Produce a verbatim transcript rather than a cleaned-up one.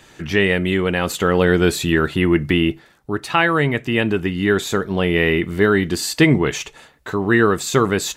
J M U announced earlier this year he would be retiring at the end of the year, certainly a very distinguished career of service.